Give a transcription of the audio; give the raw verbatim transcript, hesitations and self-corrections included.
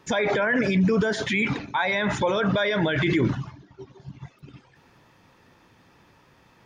If I turn into the street, I am followed by a multitude.